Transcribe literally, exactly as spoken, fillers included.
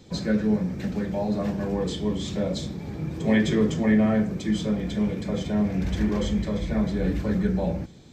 Schedule and complete balls. I don't remember what his, what his stats. twenty-two and twenty-nine for two seventy-two and a touchdown and two rushing touchdowns. Yeah, he played good ball.